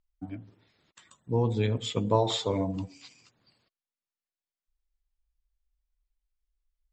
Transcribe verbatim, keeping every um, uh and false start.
Lūdzu jūsu balsojumu.